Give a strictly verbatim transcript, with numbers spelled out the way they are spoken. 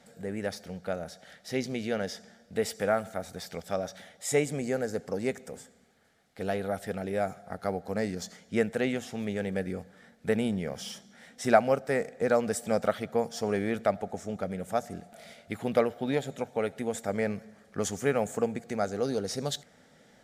de vidas truncadas, seis millones de esperanzas destrozadas, seis millones de proyectos que la irracionalidad acabó con ellos, y entre ellos un millón y medio de niños. Si la muerte era un destino trágico, sobrevivir tampoco fue un camino fácil. Y junto a los judíos otros colectivos también lo sufrieron, fueron víctimas del odio. Les hemos